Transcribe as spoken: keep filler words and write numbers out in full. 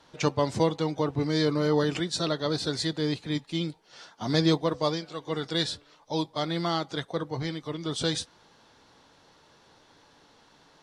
Chopanforte, un cuerpo y medio, nueve Wild Ritz, a la cabeza el siete Discreet King, a medio cuerpo adentro corre tres Out Panema, a tres cuerpos viene corriendo el seis